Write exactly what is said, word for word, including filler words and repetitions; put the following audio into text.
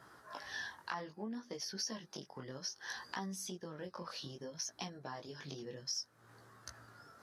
Algunos de sus artículos han sido recogidos en varios libros.